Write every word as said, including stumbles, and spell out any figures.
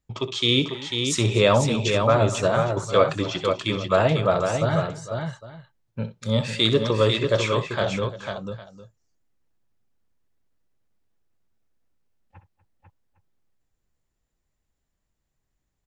que, que se realmente se realmente vazar, vazar, porque eu acredito, porque eu acredito que vai que vazar, vai vazar, minha filha, minha tu vai filha, ficar tu chocado. chocado.